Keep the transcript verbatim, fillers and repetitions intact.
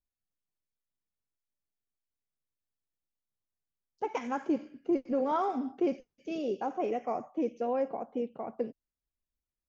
Chắc chắn là thịt thịt đúng không? Thịt, chỉ tao thấy là có thịt rồi, có thịt có trứng.